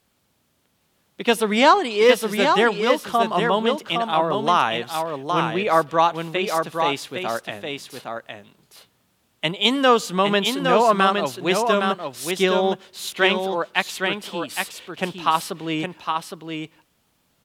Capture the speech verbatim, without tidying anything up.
Because the reality is, the reality is that there will come a moment in our lives when we are brought face to face with our end. And in those moments, in no, those amount moments wisdom, no amount of wisdom, skill, strength, or expertise, or expertise can possibly, can possibly